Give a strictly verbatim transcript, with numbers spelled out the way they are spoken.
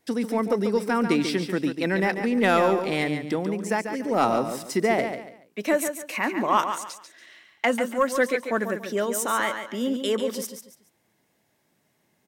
actually formed the legal foundation for the internet we know and don't exactly love today. Because Ken lost. As the Fourth Circuit Court of Appeals saw it, being able to